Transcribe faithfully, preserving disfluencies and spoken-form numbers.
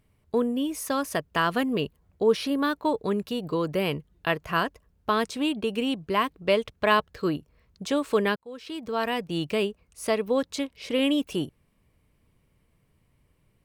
उन्नीस सौ सत्तावन में ओशीमा को उनकी गोदैन अर्थात पाँचवीं डिग्री ब्लैक बेल्ट प्राप्त हुई, जो फुनाकोशी द्वारा दी गई सर्वोच्च श्रेणी थी।